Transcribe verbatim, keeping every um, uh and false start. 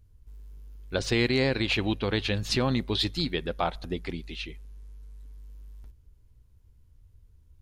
La serie ha ricevuto recensioni positive da parte dei critici.